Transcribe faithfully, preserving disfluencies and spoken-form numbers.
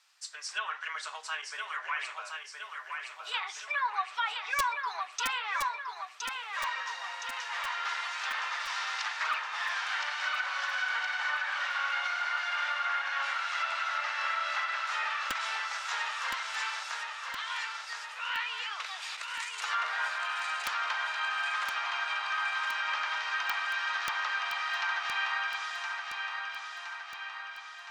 It's been snowing pretty much the whole time he's been in here whining about it. Yeah, snow will fight. You're all going down. You're all going down.